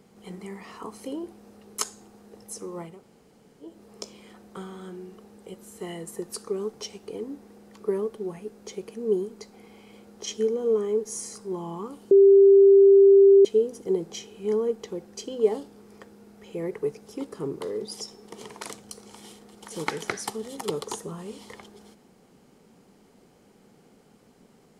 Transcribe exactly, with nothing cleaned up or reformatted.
and they're healthy. It's right up. Um, it says it's grilled chicken, grilled white chicken meat, chile lime slaw, cheese, and a chile tortilla paired with cucumbers. So this is what it looks like.